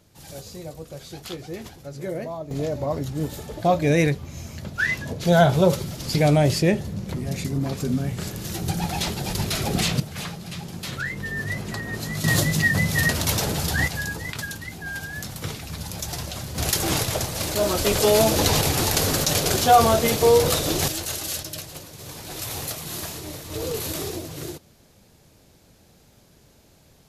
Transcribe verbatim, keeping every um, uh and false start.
Let's see, I put that shit too, see? That's good, right? Body, yeah, body's beautiful. Fuck it, eat it. Yeah, look. She got nice, see? Yeah, she can melt it nice. Ciao, my people. Ciao, my people.